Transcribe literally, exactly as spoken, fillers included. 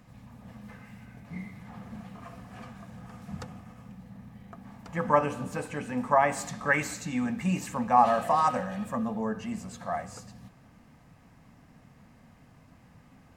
Dear brothers and sisters in Christ, grace to you and peace from God our Father and from the Lord Jesus Christ.